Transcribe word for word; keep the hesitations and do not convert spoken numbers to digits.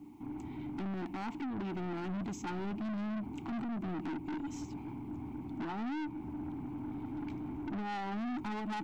And then after leaving there, he decided, you know, I'm going to be an atheist. Why? Well, I would have